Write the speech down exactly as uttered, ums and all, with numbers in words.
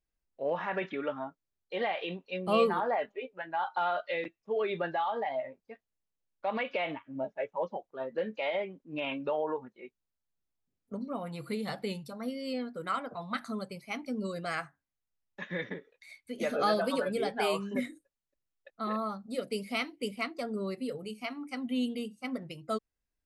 Ủa hai mươi triệu lần hả? Ý là em em nghe nói Ừ. là vê i pê bên đó, ờ, ờ, thú y bên đó là chắc có mấy ca nặng mà phải phẫu thuật là đến cả ngàn đô luôn hả chị? Đúng rồi, nhiều khi hả tiền cho mấy tụi nó là còn mắc hơn là tiền khám cho người mà. ví, Dạ tụi nó ờ, đâu ví có dụ bảo như là hiểm đâu. tiền ờ, ví dụ tiền khám tiền khám cho người, ví dụ đi khám khám riêng, đi khám bệnh viện tư